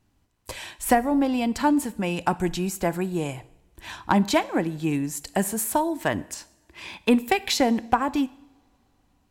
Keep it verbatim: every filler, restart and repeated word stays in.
Several million tonnes of me are produced every year. I'm generally used as a solvent. In fiction, baddie